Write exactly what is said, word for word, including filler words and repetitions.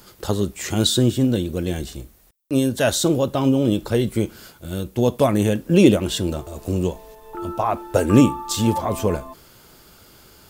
它是全身心的一个练习。你在生活当中，你可以去呃多锻炼一些力量性的工作，把本领激发出来。